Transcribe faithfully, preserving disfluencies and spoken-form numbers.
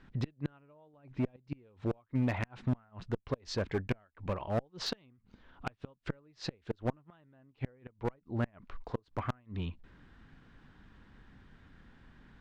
did not at all like the idea of walking the half mile to the place after dark, but all the same, I felt fairly safe as one of my men carried a bright lamp close behind me.